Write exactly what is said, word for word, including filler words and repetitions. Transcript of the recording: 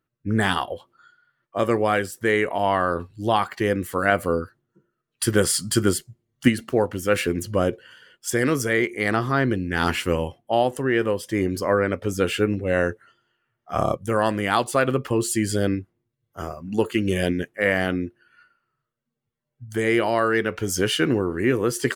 now. Otherwise, they are locked in forever to this to this these poor positions. But San Jose, Anaheim, and Nashville, all three of those teams are in a position where uh, they're on the outside of the postseason, um, looking in, and they are in a position where realistically